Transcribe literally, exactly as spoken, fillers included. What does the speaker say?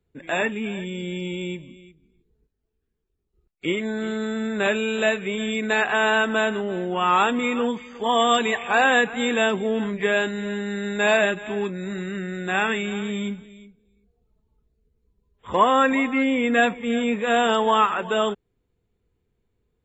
أليم إن الذين آمنوا وعملوا الصالحات لهم جنات النعيم خالدين فيها وعد